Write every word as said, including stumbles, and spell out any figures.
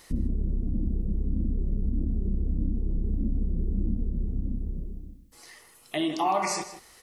And in August